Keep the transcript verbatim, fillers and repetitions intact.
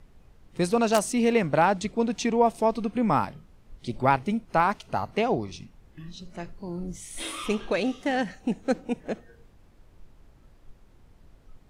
fez Dona Jaci relembrar de quando tirou a foto do primário, que guarda intacta até hoje. Já está com uns cinquenta.